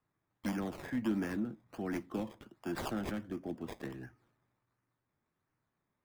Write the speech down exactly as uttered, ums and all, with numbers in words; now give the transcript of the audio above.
Il en fut de même pour les Cortes de Saint-Jacques-de-Compostelle.